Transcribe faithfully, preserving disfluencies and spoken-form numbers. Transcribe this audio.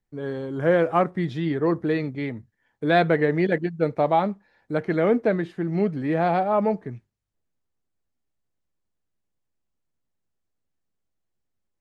اللي هي الار بي جي رول بلاينج جيم، لعبه جميله جدا طبعا، لكن لو انت مش في المود ليها اه ممكن.